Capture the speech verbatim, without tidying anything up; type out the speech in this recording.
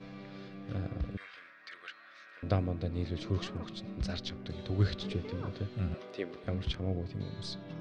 тэргээр удаан мондоо нийлүүлж хөрөгч мөрөгч зарж авдаг түгээгчч байт юм уу тийм ямар ч хамаагүй тийм хүмүүс.